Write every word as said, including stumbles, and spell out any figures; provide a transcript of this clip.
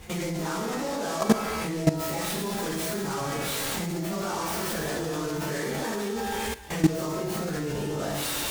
and then down the hole low, and then flexible first for knowledge, and then fill the offer so that we will learn very highly, and with open to learning English.